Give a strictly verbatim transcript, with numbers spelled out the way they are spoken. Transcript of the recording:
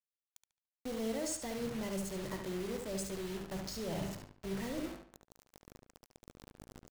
He later studied medicine at the University of Kiev, Ukraine.